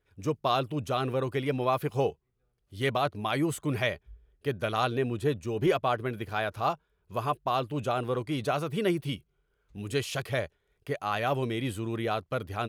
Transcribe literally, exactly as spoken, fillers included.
جو پالتو جانوروں کے لیے موافق ہو۔ یہ بات مایوس کن ہے کہ دلال نے مجھے جو بھی اپارٹمنٹ دکھایا تھا وہاں پالتو جانوروں کی اجازت ہی نہیں تھی۔ مجھے شک ہے کہ آیا وہ میری ضروریات پر دھیان